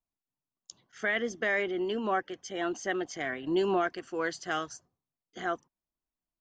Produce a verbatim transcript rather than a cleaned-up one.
Fred is buried in New Market Town Cemetery, New Market, Forest Health, Health